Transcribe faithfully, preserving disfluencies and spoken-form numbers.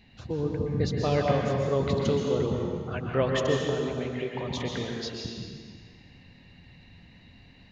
Ford is part of Broxtowe Borough and Broxtowe parliamentary constituency.